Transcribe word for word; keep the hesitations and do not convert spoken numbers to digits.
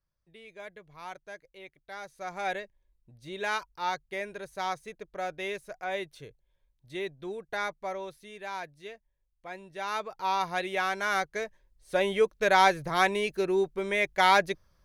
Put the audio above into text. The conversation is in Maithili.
चण्डीगढ़ भारतक एकटा शहर, जिला आ केन्द्रशासित प्रदेश अछि जे दूटा पड़ोसी राज्य पंजाब आ हरियाणाक संयुक्त राजधानीक रूपमे काज